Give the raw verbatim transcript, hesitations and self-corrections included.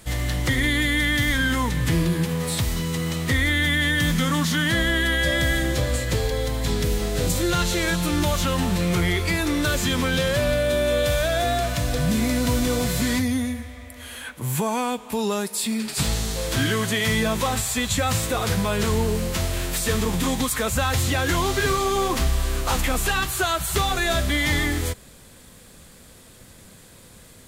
И любить, и дружить, значит, можем мы и на земле миру любви воплотить. Люди, я вас сейчас так молю, всем друг другу сказать «я люблю», отказаться от ссор и обид.